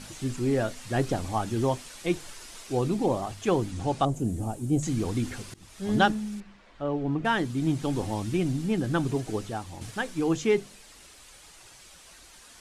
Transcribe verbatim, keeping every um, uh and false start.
实主义来讲的话，就是说，哎，我如果救你或帮助你的话，一定是有利可图。嗯、那呃，我们刚才林林总总哈念念了那么多国家哈，那有些